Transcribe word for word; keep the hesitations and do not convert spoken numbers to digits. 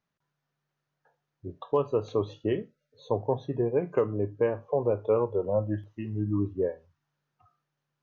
Les trois associés sont considérés comme les pères fondateurs de l'industrie mulhousienne.